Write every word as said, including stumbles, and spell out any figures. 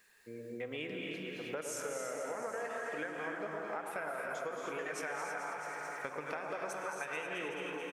جميل. بس آه، وانا رايح الكليه النهارده، عارفه مشوار الكليه ساعه، فكنت قاعد بقى بسمع اغاني